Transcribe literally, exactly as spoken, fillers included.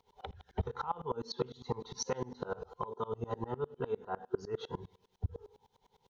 The Cowboys switched him to center, although he had never played that position.